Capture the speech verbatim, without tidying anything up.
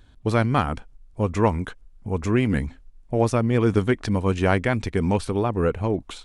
Was I mad, or drunk, or dreaming, or was I merely the victim of a gigantic and most elaborate hoax?